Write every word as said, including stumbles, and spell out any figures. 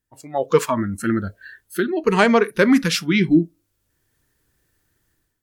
مفهوم موقفها من الفيلم ده. فيلم اوبنهايمر تم تشويهه